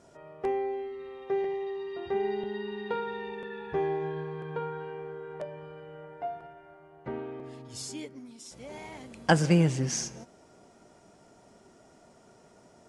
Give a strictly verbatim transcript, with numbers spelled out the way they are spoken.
Às vezes,